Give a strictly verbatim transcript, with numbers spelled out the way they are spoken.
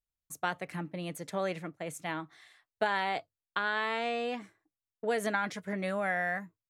bought the company. It's a totally different place now. But I was an entrepreneur